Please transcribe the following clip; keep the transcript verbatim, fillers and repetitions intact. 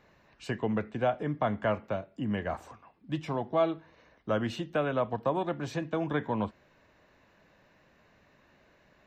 se convertirá en pancarta y megáfono. Dicho lo cual, la visita de la portavoz representa un reconocimiento